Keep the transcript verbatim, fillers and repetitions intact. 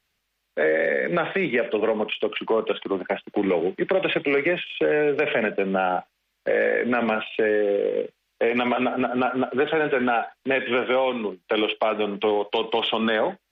ε, να φύγει από το δρόμο της τοξικότητας και του διχαστικού λόγου. Οι πρώτες επιλογές ε, δεν φαίνεται να, ε, να μας... Ε, Να, να, να, να, δεν φαίνεται να, να επιβεβαιώνουν τέλος πάντων το, το τόσο νέο.